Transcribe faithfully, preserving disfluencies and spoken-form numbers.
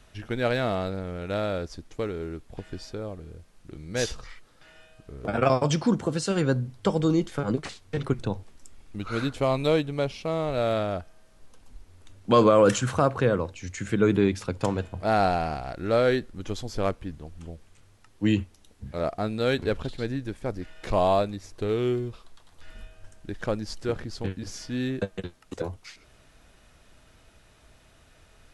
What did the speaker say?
J'y connais rien, hein. Là c'est toi le, le professeur, le, le maître. Euh... Alors du coup le professeur il va t'ordonner de faire un oxygène collector. Mais tu m'as dit de faire un œil de machin là. Bon bah alors, tu le feras après alors, tu, tu fais l'œil de extracteur maintenant. Ah l'œil, de toute façon c'est rapide donc bon. Oui. Voilà, un œil et après tu m'as dit de faire des canisters. Les canisters qui sont ici.